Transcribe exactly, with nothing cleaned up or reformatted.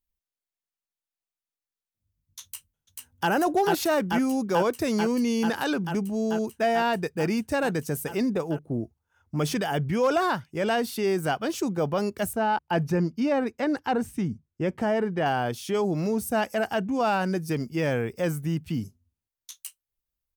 A ranar goma sha biyu ga watan Yuni na alif dubu ɗaya da ɗari tara da casa'in da uku, Moshood Abiola ya lashe zaɓen shugaban ƙasa a jam'iyyar N R C, ya kayar da Shehu Musa 'Yar'aduwa na jam'iyyar S D P.